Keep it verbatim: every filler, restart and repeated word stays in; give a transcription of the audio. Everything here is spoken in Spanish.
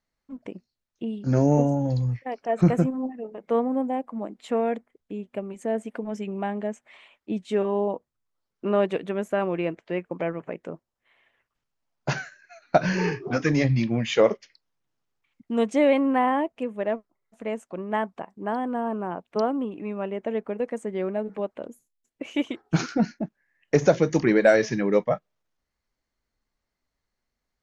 Sí. Y uf, No, ca- casi, casi muero. Todo el mundo andaba como en short y camisa así como sin mangas. Y yo, no, yo, yo me estaba muriendo. Tuve que comprar ropa y todo. no tenías ningún short. No llevé nada que fuera fresco, nada, nada, nada, nada. Toda mi, mi maleta, recuerdo que hasta llevé unas botas. ¿Esta fue tu primera vez en Europa?